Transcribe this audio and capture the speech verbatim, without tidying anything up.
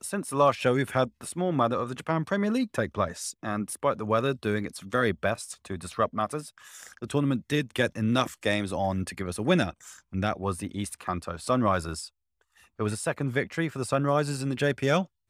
since the last show, we've had the small matter of the Japan Premier League take place, and despite the weather doing its very best to disrupt matters, the tournament did get enough games on to give us a winner, and that was the East Kanto Sunrisers. It was a second victory for the Sunrisers in the J P L,